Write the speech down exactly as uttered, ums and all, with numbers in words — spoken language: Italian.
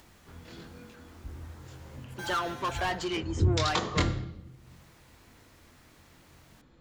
Già un po' fragile di suo, ecco.